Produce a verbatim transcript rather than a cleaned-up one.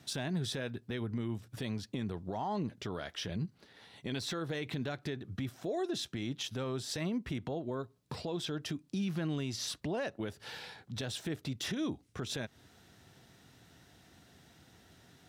Sen, who said they would move things in the wrong direction. In a survey conducted before the speech, those same people were closer to evenly split, with just fifty-two percent